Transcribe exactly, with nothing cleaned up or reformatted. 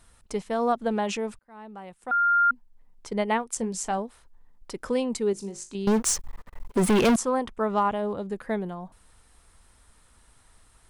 to fill up the measure of crime by a fraud, to denounce himself, to cling to his misdeeds, is the insolent bravado of the criminal.